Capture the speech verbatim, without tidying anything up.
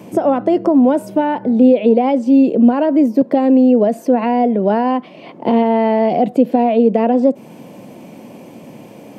سأعطيكم وصفة لعلاج مرض الزكام والسعال وارتفاع درجة